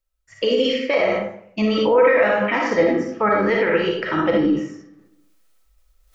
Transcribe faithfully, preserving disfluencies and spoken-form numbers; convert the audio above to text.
eighty-fifth in the order of precedence for livery companies.